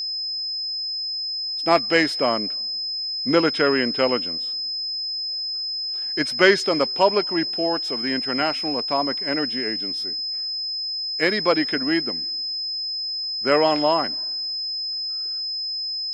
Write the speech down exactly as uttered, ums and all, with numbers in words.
It's not based on military intelligence. It's based on the public reports of the International Atomic Energy Agency. Anybody could read them. They're online.